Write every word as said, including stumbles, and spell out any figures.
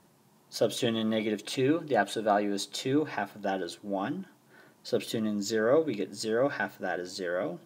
Substituting in negative two, the absolute value is two, half of that is one. Substituting in zero, we get zero, half of that is zero.